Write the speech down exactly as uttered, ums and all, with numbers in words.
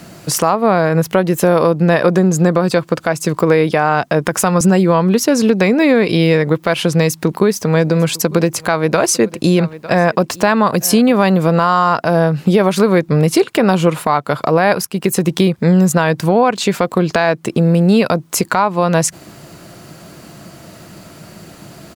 Слава, насправді це одне, один з небагатьох подкастів, коли я так само знайомлюся з людиною і якби вперше з нею спілкуюсь, тому я думаю, що це буде цікавий досвід. І е, от тема оцінювань, вона е, є важливою не тільки на журфаках, але оскільки це такий, не знаю, творчий факультет, і мені от цікаво, наскільки